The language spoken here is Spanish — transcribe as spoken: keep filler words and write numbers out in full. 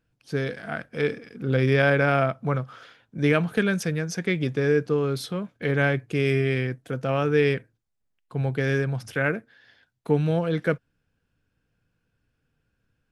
Se- a- eh, la idea era, bueno, digamos que la enseñanza que quité de todo eso era que trataba de como que de demostrar cómo el